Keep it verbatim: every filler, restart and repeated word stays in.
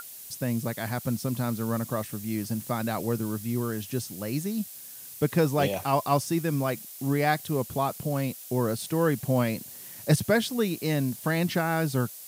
things. Like I happen sometimes to run across reviews and find out where the reviewer is just lazy, because like yeah. I'll, I'll see them like react to a plot point or a story point, especially in franchise or